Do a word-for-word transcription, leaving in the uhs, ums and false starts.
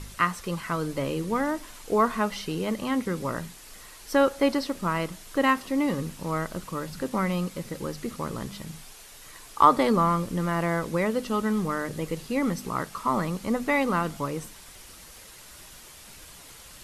asking how they were or how she and Andrew were. So they just replied, "Good afternoon," or, of course, "Good morning" if it was before luncheon. All day long, no matter where the children were, they could hear Miss Lark calling in a very loud voice,